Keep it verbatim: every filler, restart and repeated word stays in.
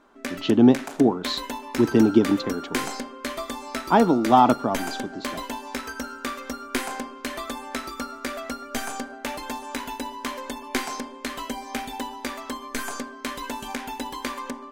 legitimate force within a given territory. I have a lot of problems with this deck.